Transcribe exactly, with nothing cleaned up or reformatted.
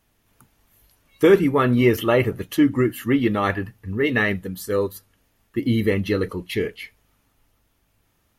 Thirty-one years later the two groups reunited and renamed themselves the Evangelical Church.